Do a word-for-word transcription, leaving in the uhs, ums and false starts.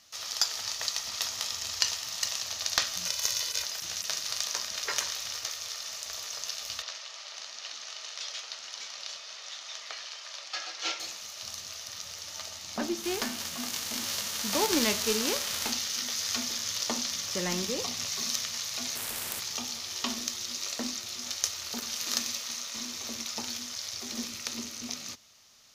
अब इसे दो मिनट के लिए चलाएंगे।